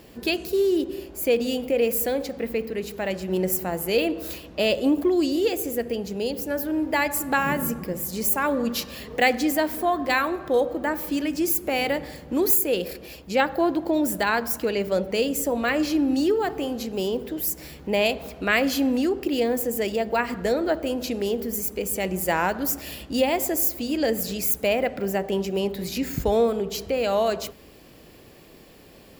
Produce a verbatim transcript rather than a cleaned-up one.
O que, que seria interessante a Prefeitura de Pará de Minas fazer é incluir esses atendimentos nas unidades básicas de saúde, para desafogar um pouco da fila de espera no SER. De acordo com os dados que eu levantei, são mais de mil atendimentos, né? Mais de mil crianças aí aguardando atendimentos especializados, e essas filas de espera para os atendimentos de fono, de T O, de